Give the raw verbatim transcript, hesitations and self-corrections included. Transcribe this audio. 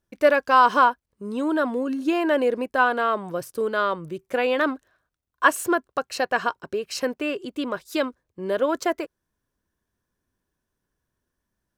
वितरकाः न्यूनमूल्येन निर्मितानां वस्तूनां विक्रयणम् अस्मत्पक्षतः अपेक्षन्ते इति मह्यं न रोचते।